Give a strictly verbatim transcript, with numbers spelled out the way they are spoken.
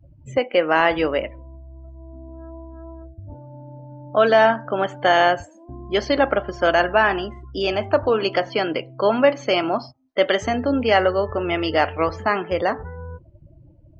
Dice que va a llover. Hola, ¿cómo estás? Yo soy la profesora Albanis y en esta publicación de Conversemos te presento un diálogo con mi amiga Rosángela